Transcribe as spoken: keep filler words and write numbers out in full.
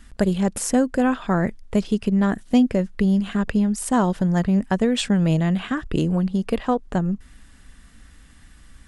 but he had so good a heart that he could not think of being happy himself and letting others remain unhappy when he could help them.